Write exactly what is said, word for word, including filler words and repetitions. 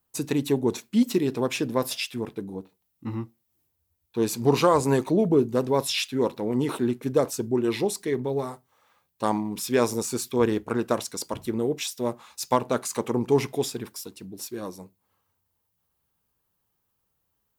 двадцать третий год в Питере – это вообще двадцать четвёртый год. Угу. То есть буржуазные клубы до двадцать четвёртого. У них ликвидация более жесткая была. Там связано с историей пролетарское спортивное общество «Спартак», с которым тоже Косарев, кстати, был связан.